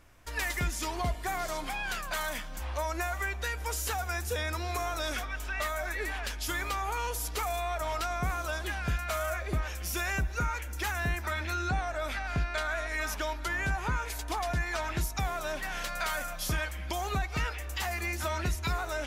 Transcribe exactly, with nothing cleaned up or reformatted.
Niggas who I got them, ay, on everything for seventeen, I'm allin', ay, treat my whole squad on the island, ay, Ziploc gang, bring the ladder, ay, it's gon' be a house party on this island, ay, shit boom like M eighties on this island.